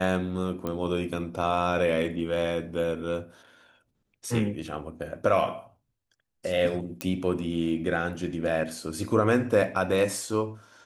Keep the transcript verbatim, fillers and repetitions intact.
Em, come modo di cantare, Eddie Vedder. Sì, Mm. diciamo che però è un tipo di grunge diverso. Sicuramente adesso